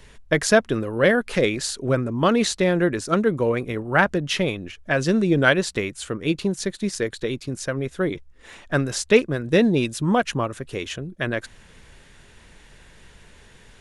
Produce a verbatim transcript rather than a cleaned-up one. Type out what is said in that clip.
except in the rare case when the money standard is undergoing a rapid change, as in the United States from eighteen sixty-six to eighteen seventy-three, and the statement then needs much modification and explanation.